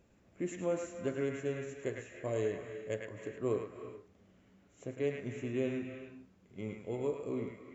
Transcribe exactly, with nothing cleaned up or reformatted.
Christmas decorations catch fire at Orchard Road. Second incident in over a week.